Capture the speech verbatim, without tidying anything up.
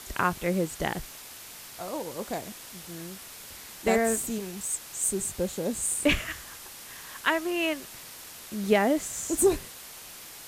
after his death. Oh, okay. Mm-hmm. That there, seems suspicious. I mean, yes.